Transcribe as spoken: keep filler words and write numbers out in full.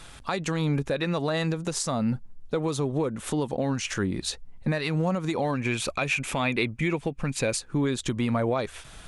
I dreamed that in the land of the sun there was a wood full of orange trees, and that in one of the oranges I should find a beautiful princess who is to be my wife.